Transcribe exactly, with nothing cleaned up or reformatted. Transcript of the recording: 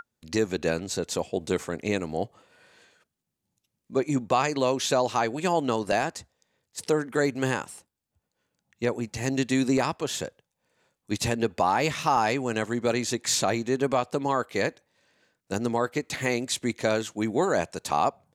dividends. That's a whole different animal. But you buy low, sell high. We all know that. It's third grade math. Yet we tend to do the opposite. We tend to buy high when everybody's excited about the market. Then the market tanks because we were at the top.